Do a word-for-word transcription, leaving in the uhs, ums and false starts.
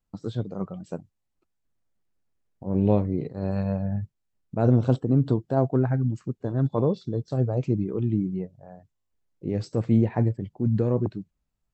خمستاشر درجة مثلا. والله آه بعد ما دخلت نمت وبتاع وكل حاجة المفروض تمام خلاص، لقيت صاحبي بعت لي بيقول لي يا اسطى في حاجة في الكود ضربت